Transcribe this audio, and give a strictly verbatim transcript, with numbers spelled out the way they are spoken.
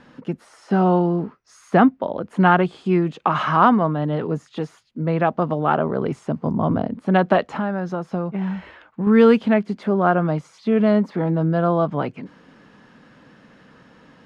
Like, it's so simple. It's not a huge aha moment. It was just made up of a lot of really simple moments. And at that time, I was also Yeah. really connected to a lot of my students. We were in the middle of like an